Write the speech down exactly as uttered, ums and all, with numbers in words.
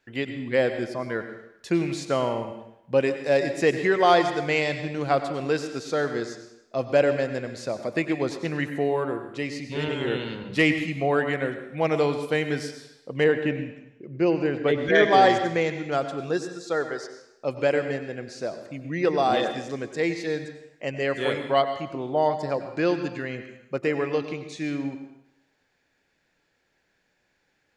forget who had this on their tombstone, but it, uh, it said, "Here lies the man who knew how to enlist the service of better men than himself." I think it was Henry Ford or J C Penney mm. or J P Morgan or one of those famous American builders. But exactly. Here lies the man who knew how to enlist the service of better men than himself. He realized yeah. his limitations, and therefore yeah. he brought people along to help build the dream, but they were looking to